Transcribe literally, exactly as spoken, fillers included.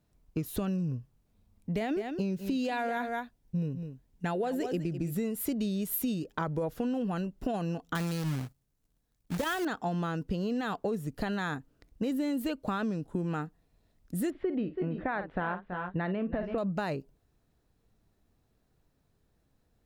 eson mu dem infiara mu na woze ebibizin sidi si abrofo no hon pon no anemu Dana omampanyin na ozika na nizenze Kwame Nkrumah zitidi nkrata na nempeso bai